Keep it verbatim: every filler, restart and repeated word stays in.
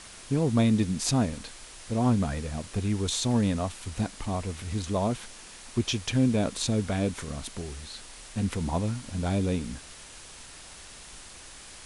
The old man didn't say it, but I made out that he was sorry enough for that part of his life which had turned out so bad for us boys, and for Mother and Aileen.